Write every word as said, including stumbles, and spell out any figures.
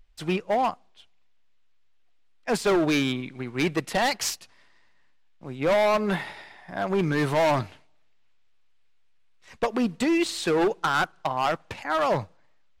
as we ought. And so we, we read the text, we yawn, and we move on. But we do so at our peril.